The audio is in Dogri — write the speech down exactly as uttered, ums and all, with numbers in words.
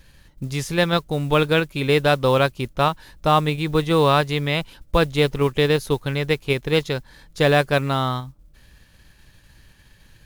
जिसलै में कुंभलगढ़ किले दा दौरा कीता तां मिगी बझोआ जे में भज्जे-त्रुट्टे दे सुखनें दे खेतरै च चलै करना आं।